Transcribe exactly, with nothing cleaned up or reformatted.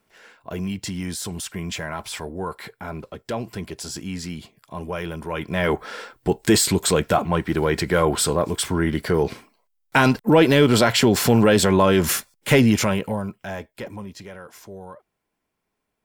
I need to use some screen sharing apps for work, and I don't think it's as easy on Wayland right now, but this looks like that might be the way to go. So that looks really cool. And right now there's actual fundraiser live. Katie, you're trying to earn, uh, get money together for